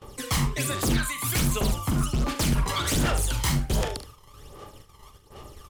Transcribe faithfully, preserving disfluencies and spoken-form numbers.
It's a Jazzy Fizzle.